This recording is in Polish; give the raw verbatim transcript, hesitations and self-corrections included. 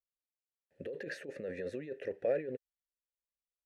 Do tych słów nawiązuje Troparion